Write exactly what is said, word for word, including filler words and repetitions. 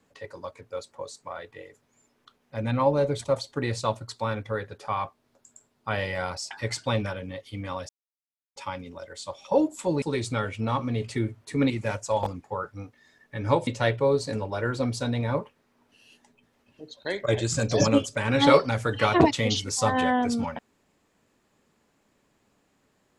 take a look at those posts by Dave. And then all the other stuff's pretty self-explanatory at the top. I uh, explained that in an email I sent, tiny letter. So hopefully there's not many too too many that's all important, and hopefully typos in the letters I'm sending out. That's great. I just sent the one in Spanish out, and I forgot to change the subject this morning.